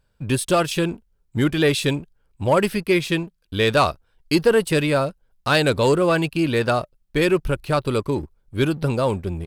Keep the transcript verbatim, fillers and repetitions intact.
Distortion, mutilation, modification లేదా ఇతర చర్య ఆయన గౌరవానికి లేదా పేరు ప్రఖ్యాతులకు విరుద్ధంగా ఉంటుంది.